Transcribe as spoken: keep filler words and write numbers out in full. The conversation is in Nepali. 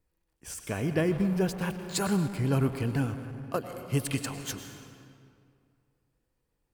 स्काई डाइभिङ जस्ता चरम खेलहरू खेल्न अलि हिचकिचाउँछु।